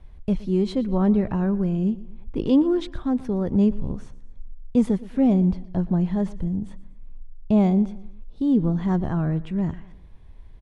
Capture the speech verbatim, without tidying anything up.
If you should wander our way, the English consul at Naples is a friend of my husband's, and he will have our address.